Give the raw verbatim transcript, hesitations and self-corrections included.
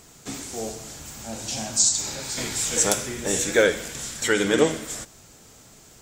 before I had a chance to. So if you go through the middle.